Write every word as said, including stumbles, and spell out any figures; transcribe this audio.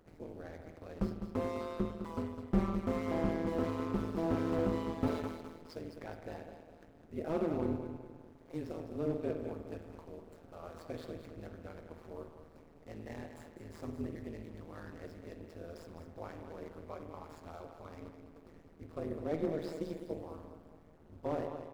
raggedy places. So he's got that. The other one is a little bit more difficult, uh, especially if you've never done it before. And that is something that you're going to need to learn as you get into some like Blind Blake or Buddy Moss style playing. You play your regular C four, but